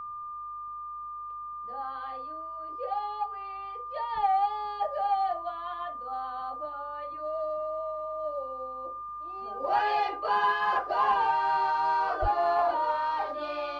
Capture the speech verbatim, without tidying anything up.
为不可